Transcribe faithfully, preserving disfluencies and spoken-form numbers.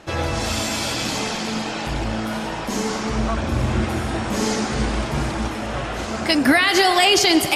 Congratulations.